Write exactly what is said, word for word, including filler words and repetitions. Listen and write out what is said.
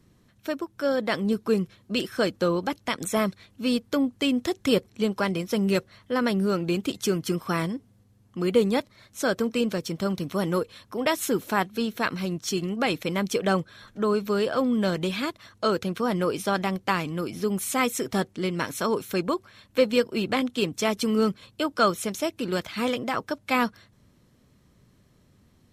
Facebooker Đặng Như Quỳnh bị khởi tố bắt tạm giam vì tung tin thất thiệt liên quan đến doanh nghiệp làm ảnh hưởng đến thị trường chứng khoán. Mới đây nhất, Sở Thông tin và Truyền thông thành phố Hà Nội cũng đã xử phạt vi phạm hành chính bảy phẩy năm triệu đồng đối với ông en đê hát ở thành phố Hà Nội do đăng tải nội dung sai sự thật lên mạng xã hội Facebook về việc Ủy ban Kiểm tra Trung ương yêu cầu xem xét kỷ luật hai lãnh đạo cấp cao